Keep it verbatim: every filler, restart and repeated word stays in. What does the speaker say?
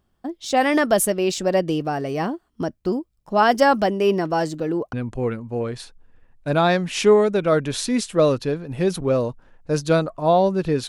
ಶರಣಬಸವೇಶ್ವರ ದೇವಾಲಯ ಮತ್ತು ಖ್ವಾಜಾ ಬಂದೇ ನವಾಜ್ಗಳು an important voice, and I am sure that our deceased relative in his will has done all that his